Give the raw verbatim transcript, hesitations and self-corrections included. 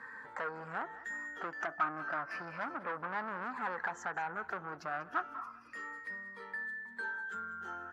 तवी है तो इतना पानी काफी है, डूबना नहीं, हल्का सा डालो तो हो जाएगा।